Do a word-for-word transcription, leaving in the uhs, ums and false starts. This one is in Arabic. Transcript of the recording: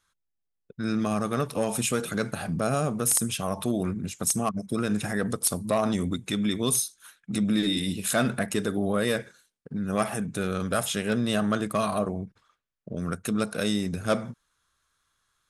المهرجانات اه في شوية حاجات بحبها، بس مش على طول، مش بسمعها على طول، لأن في حاجات بتصدعني وبتجيب لي بص، تجيب لي خنقة كده جوايا. إن واحد آه، ما بيعرفش يغني عمال يجعر و- ومركب لك أي هب